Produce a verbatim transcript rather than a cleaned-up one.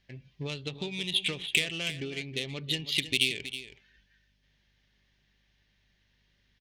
was the Home Minister of Kerala during the emergency period.